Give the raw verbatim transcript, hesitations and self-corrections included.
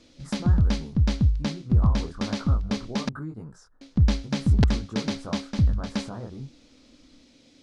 You smile at me. You meet me always when I come with warm greetings. And you seem to enjoy yourself in my society.